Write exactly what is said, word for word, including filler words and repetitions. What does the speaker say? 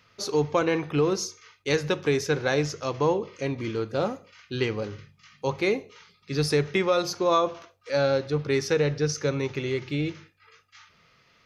open and close as the pressure rise above and below the level. Okay okay? कि जो safety valves को आप जो pressure adjust करने के लिए कि